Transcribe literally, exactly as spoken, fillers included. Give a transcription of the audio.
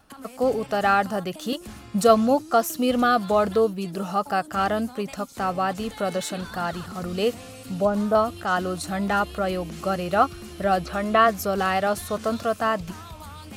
को उत्तरार्धदेखि जम्मू कश्मीरमा बढ्दो विद्रोहका कारण पृथकतावादी प्रदर्शनकारीहरूले बन्द, कालो झन्डा प्रयोग गरेर र झन्डा जलाएर स्वतन्त्रता